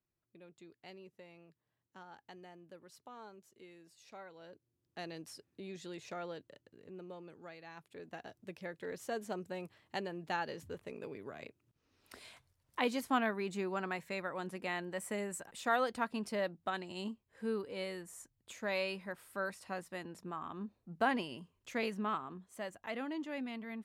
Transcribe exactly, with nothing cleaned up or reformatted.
We don't do anything. Uh, and then the response is Charlotte. And it's usually Charlotte in the moment right after that the character has said something. And then that is the thing that we write. I just want to read you one of my favorite ones again. This is Charlotte talking to Bunny, who is Trey, her first husband's mom. Bunny, Trey's mom, says, I don't enjoy Mandarin